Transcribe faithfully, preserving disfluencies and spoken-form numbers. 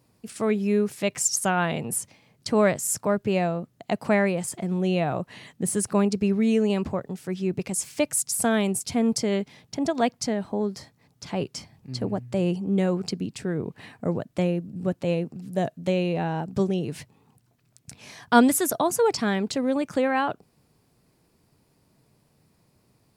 For you fixed signs, Taurus, Scorpio, Aquarius, and Leo, this is going to be really important for you because fixed signs tend to tend to like to hold tight mm-hmm. to what they know to be true or what they what they the, they uh, believe. Um, this is also a time to really clear out